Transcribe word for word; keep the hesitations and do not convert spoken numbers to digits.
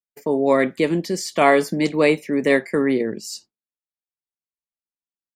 award given to stars midway through their careers.